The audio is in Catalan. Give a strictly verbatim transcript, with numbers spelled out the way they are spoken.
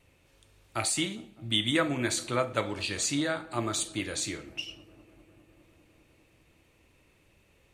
Ací vivíem un esclat de burgesia amb aspiracions.